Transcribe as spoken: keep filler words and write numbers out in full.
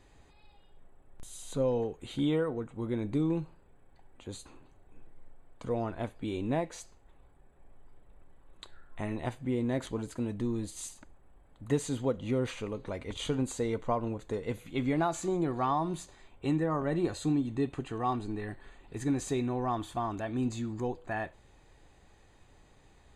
So here what we're gonna do, just throw on F B A next, and in F B A next what it's gonna do is, this is what yours should look like. It shouldn't say a problem with the, if, if you're not seeing your ROMs in there already, assuming you did put your ROMs in there, it's gonna say no ROMs found. That means you wrote that